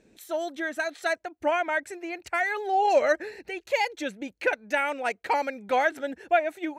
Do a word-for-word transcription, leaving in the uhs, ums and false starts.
soldiers outside the Primarchs in the entire lore. They can't just be cut down like common guardsmen by a few